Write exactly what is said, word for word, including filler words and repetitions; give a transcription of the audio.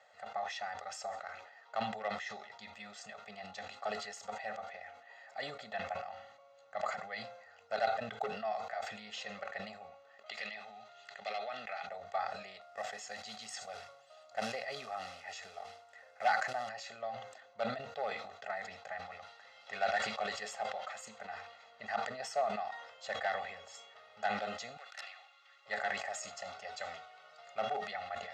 kapau shai ba sarkar kamburam shu ki views ne opinion jang ki colleges ba pher ba pher ayu ki dan panong kapakhat wei lala pendukun no ka affiliation berkanihu dikanihu kebalawan ra do ba lead professor Gigi Swell kan le ayu hang ni hasilong ra khanang hasilong ban mentoi utrai ri trai mulok tilada ki colleges hapo khasi pana in hapenya so no Chagaro Hills dan donjing berkanihu ya kari khasi changtia jongi labu biang madia